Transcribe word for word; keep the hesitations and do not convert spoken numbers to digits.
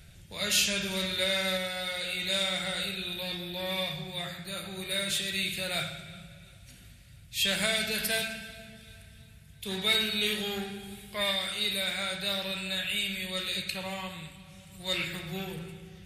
وأشهد أن لا إله إلا الله وحده لا شريك له شهادة تبلغ قائلها دار النعيم والإكرام والحبور